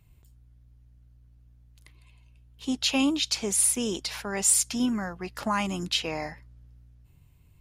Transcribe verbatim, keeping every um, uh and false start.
He changed his seat for a steamer reclining chair.